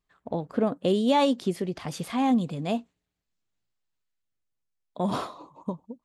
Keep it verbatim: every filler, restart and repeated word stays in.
어, 그럼 에이아이 기술이 다시 사양이 되네? 어.